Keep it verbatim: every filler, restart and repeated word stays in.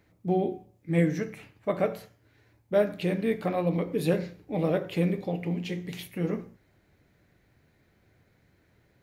bu mevcut. Fakat ben kendi kanalıma özel olarak kendi koltuğumu çekmek istiyorum.